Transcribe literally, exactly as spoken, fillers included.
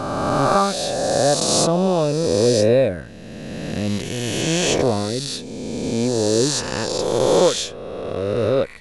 Uh, someone was there, and he tried. He was at